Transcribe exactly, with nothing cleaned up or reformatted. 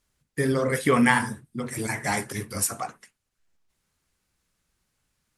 de lo regional, lo que es la gaita y toda esa parte.